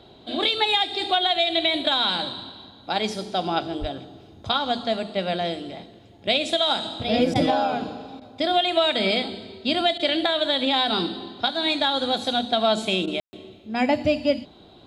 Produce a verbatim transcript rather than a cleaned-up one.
உரிமையாக்கி கொள்ள வேண்டும் என்றால் பரிசுத்தமாகுங்கள், பாவத்தை விட்டு விலகுங்க. Praise the Lord, praise the Lord. திருவெளிப்பாடு இருபத்தி இரண்டாவது அதிகாரம் பதினைந்தாவது வசனத்தை வாசிங்க. நடத்தை